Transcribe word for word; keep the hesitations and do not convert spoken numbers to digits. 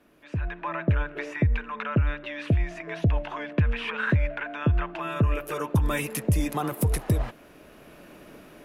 Det är bara grönt, vi sitter några rödljus. Finns ingen stoppskylt, där vi kör skit. Bredda hundra på en rulle för att komma hit i tid. Mannen fuck it,